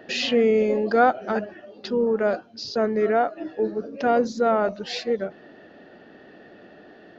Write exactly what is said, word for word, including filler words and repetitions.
Mushinga aturasanira ubutazadushira